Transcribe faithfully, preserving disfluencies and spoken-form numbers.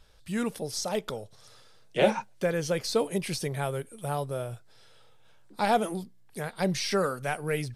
beautiful cycle. Yeah. That, that is like so interesting how the, how the, I haven't, I'm sure that raised